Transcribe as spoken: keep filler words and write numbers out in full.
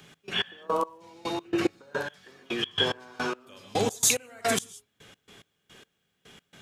The most interactive